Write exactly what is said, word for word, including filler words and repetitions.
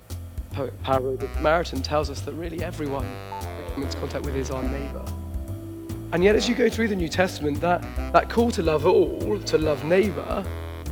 Poet Parable of the Samaritan tells us that really everyone we come into contact with is our neighbour. And yet as you go through the New Testament, that, that call to love all, to love neighbour,